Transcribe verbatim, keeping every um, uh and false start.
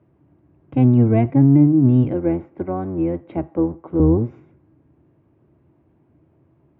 Can you recommend me a restaurant near Chapel Close?